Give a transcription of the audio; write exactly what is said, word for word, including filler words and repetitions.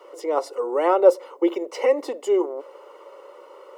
us around us, we can tend to do